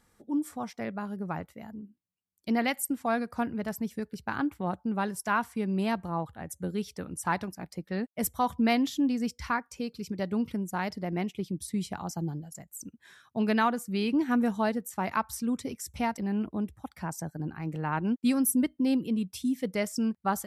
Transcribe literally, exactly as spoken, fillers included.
unvorstellbare Gewalt werden? In der letzten Folge konnten wir das nicht wirklich beantworten, weil es dafür mehr braucht als Berichte und Zeitungsartikel. Es braucht Menschen, die sich tagtäglich mit der dunklen Seite der menschlichen Psyche auseinandersetzen. Und genau deswegen haben wir heute zwei absolute ExpertInnen und Podcasterinnen eingeladen, die uns mitnehmen in die Tiefe dessen, was